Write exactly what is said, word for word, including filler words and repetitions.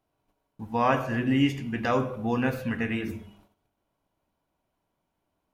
was released without bonus material.